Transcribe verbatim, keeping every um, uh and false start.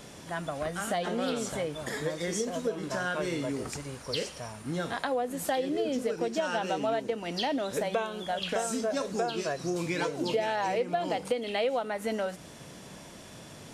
gamba wazisainize ebintu bitabeeyo ah wazisainize koja gamba mwabadde mwenna no sayininga zijja kuongera kuongera ebbanga ddene naye wamaze no